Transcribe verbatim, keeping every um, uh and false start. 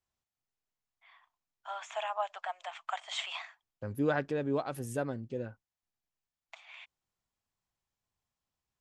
اه الصراحة برضه جامدة، فكرتش فيها. كان في واحد كده بيوقف الزمن كده.